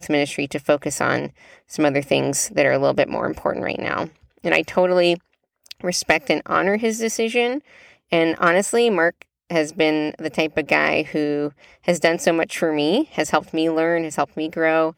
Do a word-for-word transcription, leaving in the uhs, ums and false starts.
ministry to focus on some other things that are a little bit more important right now. And I totally respect and honor his decision. And honestly, Mark has been the type of guy who has done so much for me, has helped me learn, has helped me grow.